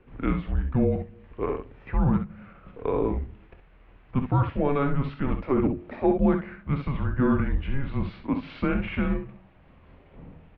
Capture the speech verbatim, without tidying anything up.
as we go uh, through it. Uh, the first one I'm just going to title Public. This is regarding Jesus' ascension